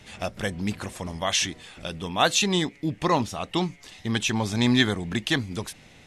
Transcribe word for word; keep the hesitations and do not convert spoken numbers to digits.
pred mikrofonom vaši domaćini. U prvom satu imat ćemo zanimljive rubrike, dok